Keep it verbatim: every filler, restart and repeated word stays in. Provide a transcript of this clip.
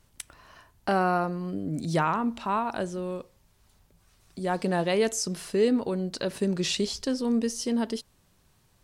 Ähm, ja, ein paar. Also ja, generell jetzt zum Film und äh, Filmgeschichte so ein bisschen hatte ich